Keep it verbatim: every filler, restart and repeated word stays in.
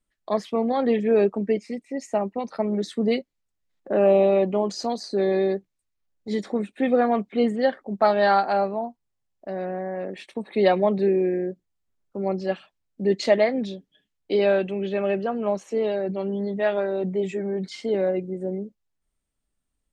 En ce moment, les jeux euh, compétitifs, c'est un peu en train de me saouler, euh, dans le sens, euh, j'y trouve plus vraiment de plaisir comparé à, à avant. Euh, je trouve qu'il y a moins de, comment dire, de challenge. Et euh, donc, j'aimerais bien me lancer euh, dans l'univers euh, des jeux multi euh, avec des amis.